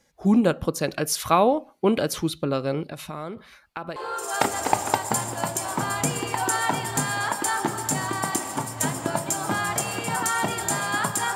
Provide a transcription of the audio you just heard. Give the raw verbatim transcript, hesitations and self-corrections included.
hundert Prozent als Frau und als Fußballerin erfahren, aber